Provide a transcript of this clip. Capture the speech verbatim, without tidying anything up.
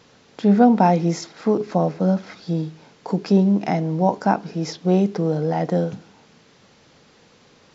driven by his food for verve he cooking and worked up his way to a ladder